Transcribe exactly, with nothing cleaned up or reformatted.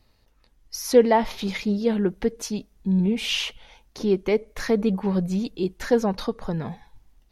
Cela fit rire le petit Muche, qui était très dégourdi et très entreprenant.